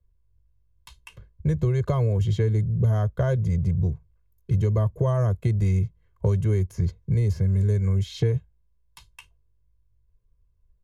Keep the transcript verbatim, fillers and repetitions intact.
Nítorí káwọn òṣìṣẹ́ lè gba káàdì ìdìbò, ìjọba Kwara kéde ọjọ́ Ẹtì ní ìsinmi lẹ́nu iṣẹ́.